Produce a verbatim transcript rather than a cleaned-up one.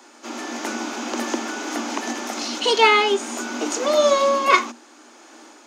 Hey guys, it's me!